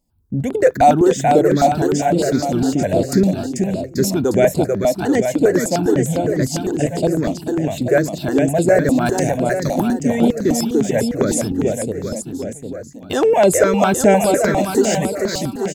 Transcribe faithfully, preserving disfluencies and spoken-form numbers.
Duk da ƙaruwar shigar mata na shekaru talatin da suka gabata, ana ci gaba da samun sauyi a cikin alƙalma shiga tsakanin maza da mata da ƙungiyoyi da suka shafi wasanni. ‘Yan wasa mata masu kashi